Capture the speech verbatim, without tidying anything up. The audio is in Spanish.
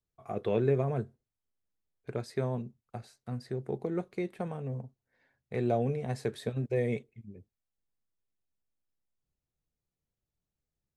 A todos les va mal, pero ha sido, has- han sido pocos los que he hecho a mano en la uni, a excepción de...